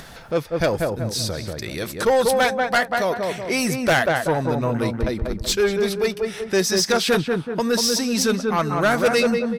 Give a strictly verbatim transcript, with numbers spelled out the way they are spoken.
of health, health and safety. Of course, Matt Babcock is back from the non-league paper too this week. There's discussion on the season unravelling,